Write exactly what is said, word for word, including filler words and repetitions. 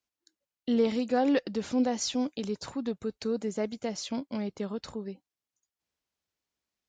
Les rigoles de fondations et les trous de poteaux des habitations ont été retrouvés.